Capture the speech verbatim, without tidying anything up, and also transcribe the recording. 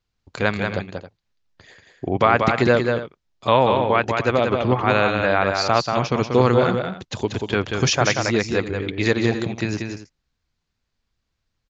وكلام من ده. وبعد كده اه وبعد كده بقى بتروح على ال- على الساعة اتناشر الظهر بقى، بتخ- بت- بتخش على جزيرة كده. الجزيرة دي ممكن تنزل